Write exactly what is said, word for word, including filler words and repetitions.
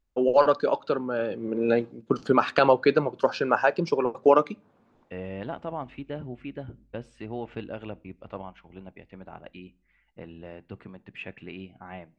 ورقي اكتر ما من إنك يكون في محكمه وكده؟ ما بتروحش المحاكم، شغلك ورقي؟ آه لا طبعا في ده وفي ده، بس هو في الأغلب بيبقى طبعا شغلنا بيعتمد على إيه، الدوكيمنت بشكل إيه عام.